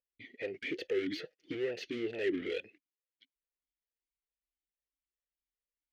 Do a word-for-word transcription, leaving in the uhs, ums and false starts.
in Pittsburgh's E S B neighborhood.